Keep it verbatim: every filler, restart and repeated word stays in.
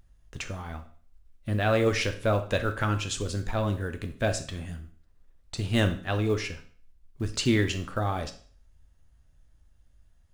the trial, and Alyosha felt that her conscience was impelling her to confess it to him. To him, Alyosha, with tears and cries.